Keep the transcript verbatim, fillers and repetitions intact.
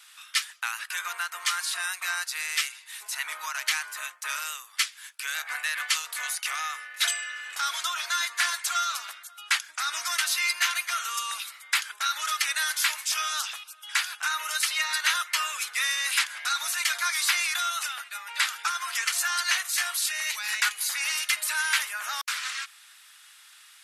아 그건 나도 마찬가지 Tell me what I got to do 그 반대로 블루투스 켜 아무 노래나 일단 틀어 아무거나 신나는 걸로 아무렇게나 춤춰 아무렇지 않아 보이게 아무 생각하기 싫어 아무개로 살래 잠시 I'm sick and tired of